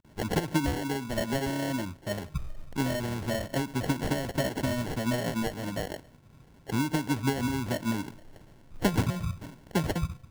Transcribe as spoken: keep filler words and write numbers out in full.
I'm open-minded, but I go in and say, you know, there's an eight percent satisfaction, and say, no, I'm not going to buy it. So you think this bill moves that meter?